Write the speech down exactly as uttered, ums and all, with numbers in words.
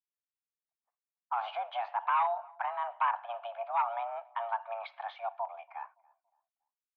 Els jutges de pau prenen part individualment en l'administració pública.